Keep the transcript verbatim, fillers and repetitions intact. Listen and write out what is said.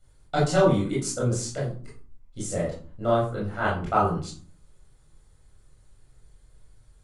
"I tell you, it's a mistake," he said, knife in hand balanced.